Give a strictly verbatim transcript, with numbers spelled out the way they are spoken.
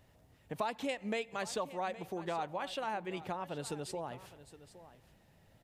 If I can't make myself right before God, why should I have any confidence in this life?